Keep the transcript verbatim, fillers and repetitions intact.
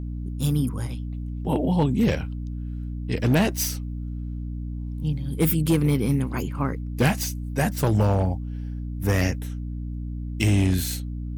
anyway. Well, well, yeah. Yeah, and that's... You know, if you're giving it in the right heart. That's, that's a law that is